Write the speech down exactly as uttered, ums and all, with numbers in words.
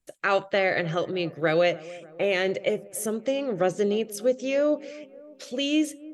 out there and help me grow it. And if something resonates with you, please